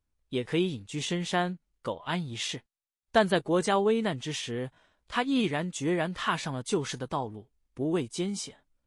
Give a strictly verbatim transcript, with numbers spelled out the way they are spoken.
也可以隐居深山，苟安一世。但在国家危难之时，他毅然决然踏上了救世的道路，不畏艰险，